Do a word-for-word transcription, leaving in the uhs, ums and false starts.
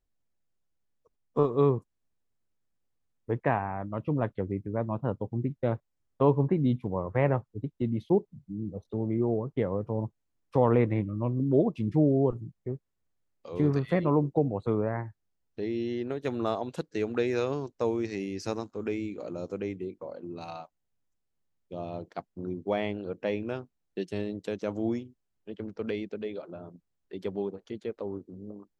Ừ, ừ, với cả nói chung là kiểu gì, thực ra nói thật tôi không thích ờ, tôi không thích đi chụp ở vet đâu, tôi thích đi, đi shoot ở studio ấy, kiểu cho cho lên thì nó, nó bố chỉnh chu luôn chứ, Ừ chứ phép thì nó lung côm bỏ sừ ra. thì nói chung là ông thích thì ông đi thôi, tôi thì sao ta, tôi đi gọi là tôi đi để gọi là ờ, gặp người quen ở trên đó, cho cho cho, cho vui. Nói chung tôi đi tôi đi gọi là đi cho vui thôi, chứ chứ tôi cũng